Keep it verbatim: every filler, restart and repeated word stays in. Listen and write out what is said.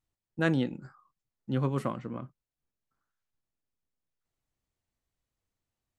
那你你会不爽是吗？